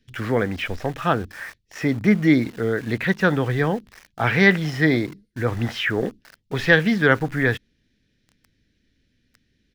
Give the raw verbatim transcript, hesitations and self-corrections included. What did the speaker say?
toujours la mission centrale, c'est d'aider euh, les chrétiens d'Orient à réaliser leur mission au service de la population.